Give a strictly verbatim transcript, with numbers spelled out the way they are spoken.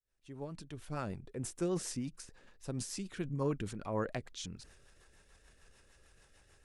She wanted to find, and still seeks, some secret motive in our actions.